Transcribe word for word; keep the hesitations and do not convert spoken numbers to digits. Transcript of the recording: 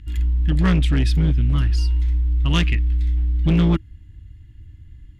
It runs really smooth and nice. I like it. Wouldn't know what